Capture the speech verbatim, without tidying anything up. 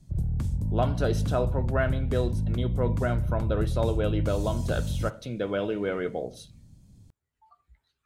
Lambda-style programming builds a new program from the result value by lambda abstracting the value variables.